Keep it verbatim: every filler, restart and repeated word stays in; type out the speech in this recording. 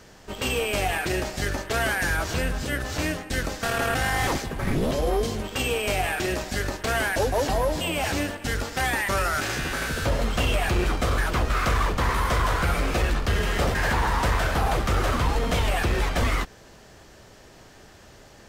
Yeah, Mister Krabs. Mister Mister Krabs. Oh yeah, Mister Krabs. Oh, oh yeah, Mister Krabs. Oh yeah.